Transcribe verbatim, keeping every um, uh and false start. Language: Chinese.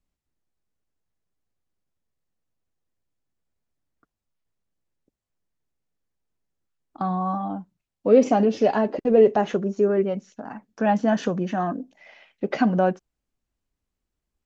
哦，我就想就是哎，可不可以把手臂肌肉练起来？不然现在手臂上就看不到。